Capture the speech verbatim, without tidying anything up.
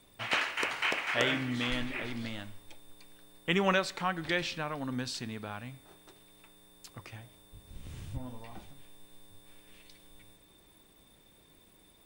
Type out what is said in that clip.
Amen. Amen. Anyone else, congregation? I don't want to miss anybody. Okay.